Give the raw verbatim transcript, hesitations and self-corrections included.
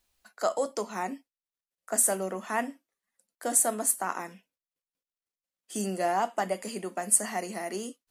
keutuhan, keseluruhan, kesemestaan. Hingga pada kehidupan sehari-hari,